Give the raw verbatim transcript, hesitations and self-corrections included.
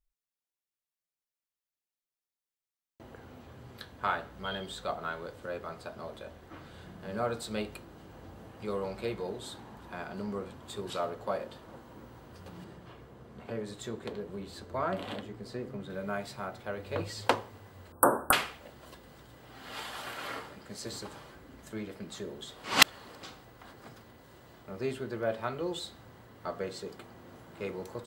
Hi, my name is Scott and I work for A-Band Technology. In order to make your own cables, uh, a number of tools are required. Here is a toolkit that we supply. As you can see, it comes in a nice hard carry case. It consists of three different tools. Now these with the red handles are basic cable cutters.